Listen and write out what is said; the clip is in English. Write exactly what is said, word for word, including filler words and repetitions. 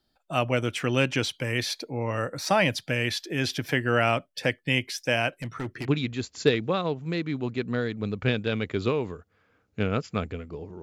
uh, whether it's religious-based or science-based, is to figure out techniques that improve people. What do you just say? Well, maybe we'll get married when the pandemic is over. You know, that's not going to go over